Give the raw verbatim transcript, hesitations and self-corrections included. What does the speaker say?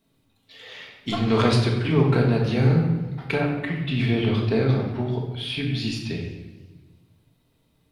Il ne reste plus aux Canadiens qu'à cultiver leurs terres pour subsister.